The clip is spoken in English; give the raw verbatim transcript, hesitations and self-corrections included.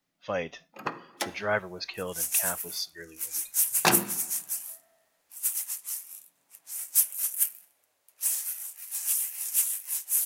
fight, the driver was killed and Cap was severely wounded.